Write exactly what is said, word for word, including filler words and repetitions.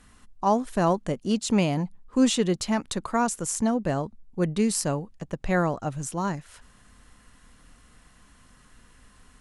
All felt that each man who should attempt to cross the snow belt would do so at the peril of his life.